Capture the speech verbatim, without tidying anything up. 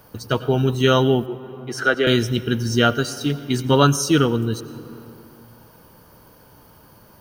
такому диалогу, исходя из непредвзятости и сбалансированности.